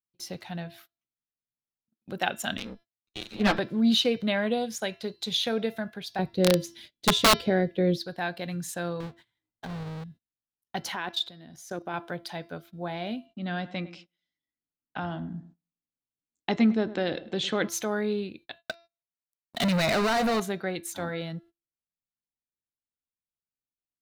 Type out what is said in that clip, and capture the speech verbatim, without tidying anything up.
to kind of without sounding you know, but reshape narratives, like, to to show different perspectives, to show characters without getting so, um, attached in a soap opera type of way, you know, I think, um I think that the the short story anyway, Arrival is a great story, and